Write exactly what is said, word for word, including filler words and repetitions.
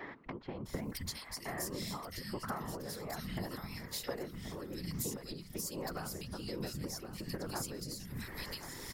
can change things, and politics will come with a reaction. But it's what you keep thinking about, it's something that we seem to sort of have